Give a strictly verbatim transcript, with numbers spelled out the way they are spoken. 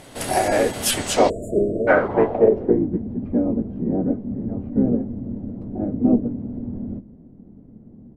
Uh, it's off the uh, V K three Victor Charlie Sierra in Australia, uh, Melbourne.